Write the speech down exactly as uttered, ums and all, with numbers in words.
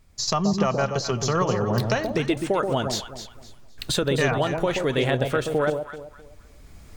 some dub episodes earlier, weren't they? They did four at once. So they yeah. did one push where they had the first four